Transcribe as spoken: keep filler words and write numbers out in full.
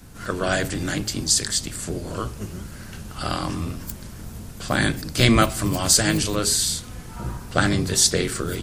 arrived in nineteen sixty-four. Mm-hmm. Um, plan, came up from Los Angeles, planning to stay for a